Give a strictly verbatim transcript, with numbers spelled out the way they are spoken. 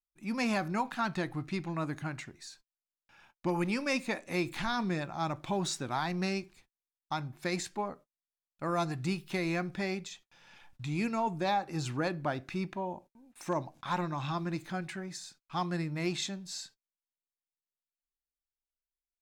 you may have no contact with people in other countries. But when you make a, a comment on a post that I make on Facebook or on the D K M page, do you know that is read by people from I don't know how many countries, how many nations?